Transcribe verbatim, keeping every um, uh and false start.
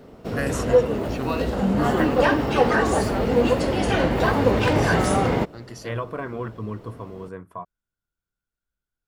Eh sì. Ci vuole. Anche se l'opera è molto molto famosa, infatti.